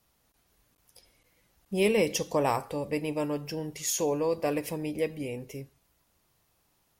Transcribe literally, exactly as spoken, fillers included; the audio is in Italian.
Miele e cioccolato venivano aggiunti solo dalle famiglie abbienti.